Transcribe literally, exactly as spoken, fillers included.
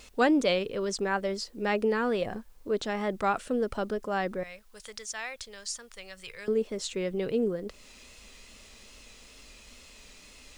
One day it was Mather's Magnalia, which I had brought from the public library with a desire to know something of the early history of New England.